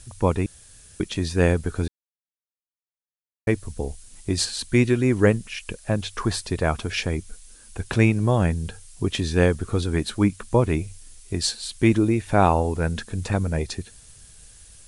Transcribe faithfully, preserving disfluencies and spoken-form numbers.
body, which is there because it is capable, is speedily wrenched and twisted out of shape. The clean mind, which is there because of its weak body, is speedily fouled and contaminated.